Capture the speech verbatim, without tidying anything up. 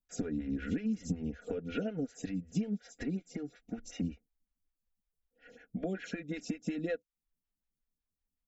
В своей жизни Ходжа Насреддин встретил в пути. Больше десяти лет